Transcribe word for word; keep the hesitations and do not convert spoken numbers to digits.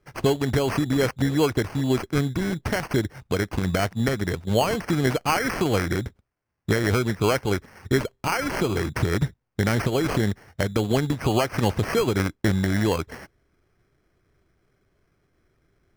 Slogan tells C B S New York that he was indeed tested, but it came back negative. Weinstein is isolated, yeah, you heard me correctly, is isolated in isolation at the Wendy Correctional Facility in New York.